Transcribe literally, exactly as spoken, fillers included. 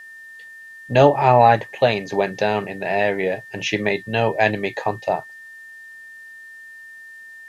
No Allied planes went down in the area and she made no enemy contact.